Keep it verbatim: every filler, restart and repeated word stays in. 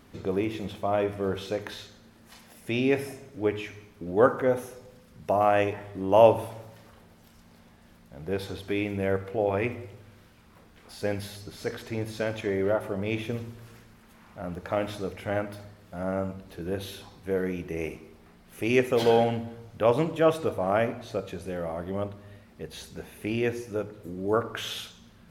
Galatians five verse six, faith which worketh by love. And this has been their ploy since the sixteenth century Reformation and the Council of Trent and to this very day. Faith alone doesn't justify, such is their argument. It's the faith that works